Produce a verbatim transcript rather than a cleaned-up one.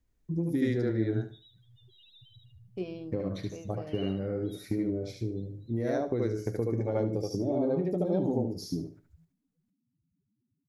do vídeo ali, né? Eu Sim, acho isso pois é. bacana, o filme, eu acho. E é a coisa, você falou que ele vai muito ao cinema, mas a gente também é muito ao cinema.